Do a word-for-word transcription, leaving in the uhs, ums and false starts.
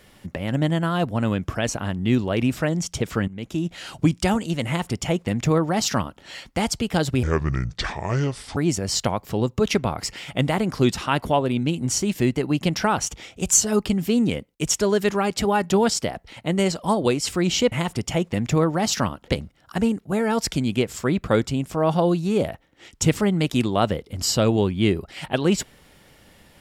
Bannerman and I want to impress our new lady friends, Tiffer and Mickey. We don't even have to take them to a restaurant. That's because we have an entire freezer stocked full of ButcherBox, and that includes high-quality meat and seafood that we can trust. It's so convenient. It's delivered right to our doorstep, and there's always free shipping. Have to take them to a restaurant. I mean, where else can you get free protein for a whole year? Tiffer and Mickey love it, and so will you. At least